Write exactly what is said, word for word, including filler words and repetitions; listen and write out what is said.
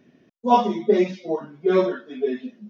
Fluffy thanks for the yogurt division.